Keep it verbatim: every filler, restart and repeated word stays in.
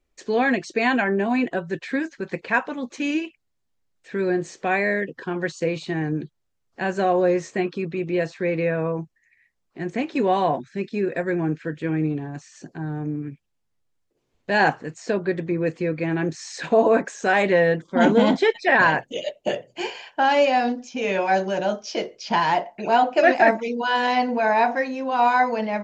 explore and expand our knowing of the truth with a capital T through inspired conversation. As always, thank you, B B S Radio. And thank you all. Thank you, everyone, for joining us. Um, Beth, it's so good to be with you again. I'm so excited for our little chit chat. I am too, our little chit chat. Welcome, everyone, wherever you are, whenever